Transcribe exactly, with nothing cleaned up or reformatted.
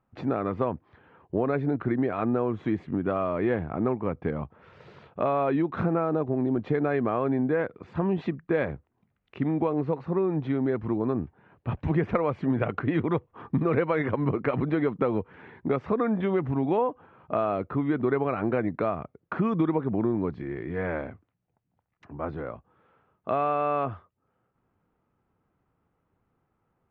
않아서 원하시는 그림이 안 나올 수 있습니다. 예, 안 나올 것 같아요. 아, 육일일공님은 제 나이 마흔인데 삼십 대 김광석 서른 즈음에 부르고는 바쁘게 살아왔습니다. 그 이후로 노래방에 가본, 가본 적이 없다고. 그러니까 서른 즈음에 부르고 아, 그 위에 노래방을 안 가니까 그 노래밖에 모르는 거지. 예, 맞아요. 아,